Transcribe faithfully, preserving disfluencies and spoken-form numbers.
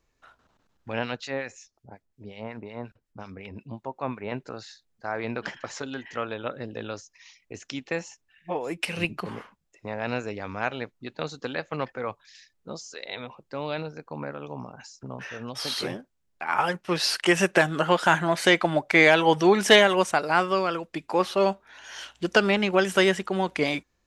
Buenas noches. Ah, bien, bien. Hambrien- un poco hambrientos. Estaba viendo qué pasó el del trolelo, el de los esquites ¡Ay, qué y rico! tenía, tenía ganas de llamarle. Yo tengo su teléfono, pero no sé, mejor tengo ganas de comer algo más. No, pero no sé Sí. qué. Ay, pues, ¿qué se te antoja? No sé, como que algo dulce, algo salado, algo picoso. Yo también igual estoy así como que